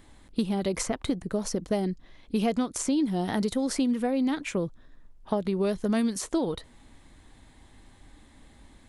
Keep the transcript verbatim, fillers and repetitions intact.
He had accepted the gossip then. He had not seen her, and it all seemed very natural, hardly worth a moment's thought.